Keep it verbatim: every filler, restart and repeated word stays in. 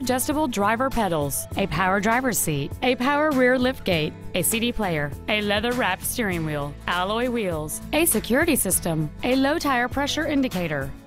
adjustable driver pedals, a power driver's seat, a power rear liftgate, a C D player, a leather-wrapped steering wheel, alloy wheels, a security system, a low tire pressure indicator,